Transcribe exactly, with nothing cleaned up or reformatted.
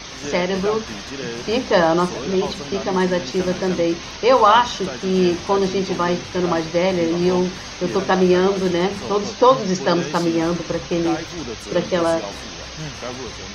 cérebro fica, a nossa mente fica mais ativa também. Eu acho que quando a gente vai ficando mais velha, e eu eu estou caminhando, né? Todos todos estamos caminhando para aquele para aquela